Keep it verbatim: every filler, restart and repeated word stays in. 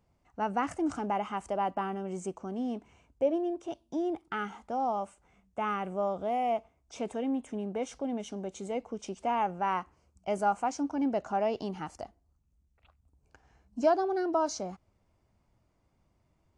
و وقتی میخوایم برای هفته بعد برنامه ریزی کنیم ببینیم که این اهداف در واقع چطوری میتونیم بشکنیمشون به چیزای کوچیکتر و اضافهشون کنیم به کارهای این هفته. یادمونم باشه